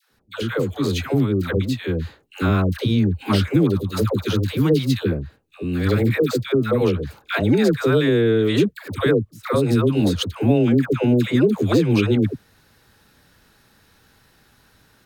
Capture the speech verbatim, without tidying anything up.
дешевку. Зачем вы дробите на три машины вот эту доставку? Это же три водителя. Наверняка это стоит дороже. Они мне сказали вещь, которую я сразу не задумался, что, мол, мы к этому клиенту возим уже не